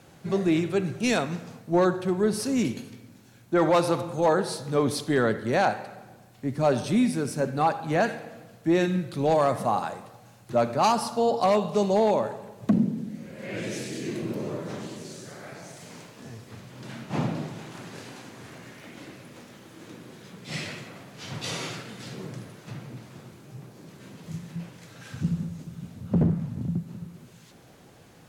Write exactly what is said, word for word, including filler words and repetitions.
believe in him were to receive. There was, of course, no Spirit yet, because Jesus had not yet been glorified. The gospel of the Lord. Praise to you, Lord Jesus Christ.